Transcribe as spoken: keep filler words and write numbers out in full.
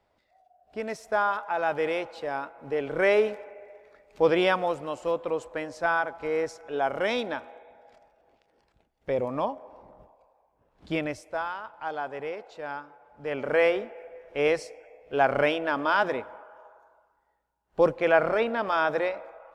¿Quién está a la derecha del rey? Podríamos nosotros pensar que es la reina, pero no. Quien está a la derecha del rey es la reina madre, porque la reina madre